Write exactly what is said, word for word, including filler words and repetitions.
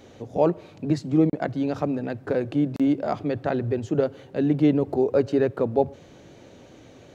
xool gis juróomi at yi nga xam ne nag kii di Ahmed Talib Bensouda liggéey na ko ci rek bopp